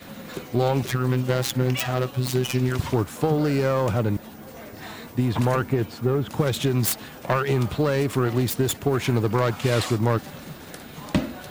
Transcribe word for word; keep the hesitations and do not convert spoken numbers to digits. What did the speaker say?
long-term investments, how to position your portfolio, how to these markets. Those questions are in play for at least this portion of the broadcast with Mark.